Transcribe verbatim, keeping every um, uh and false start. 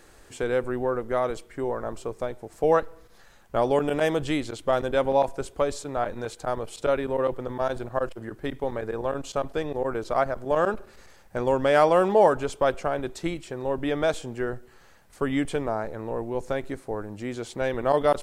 You said every word of God is pure, and I'm so thankful for it. Now, Lord, in the name of Jesus, bind the devil off this place tonight in this time of study. Lord, open the minds and hearts of your people. May they learn something, Lord, as I have learned. And, Lord, may I learn more just by trying to teach and, Lord, be a messenger for you tonight. And, Lord, we'll thank you for it in Jesus' name. And all God's